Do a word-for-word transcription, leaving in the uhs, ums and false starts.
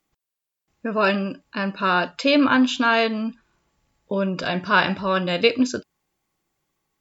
Wir wollen ein paar Themen anschneiden und ein paar empowernde Erlebnisse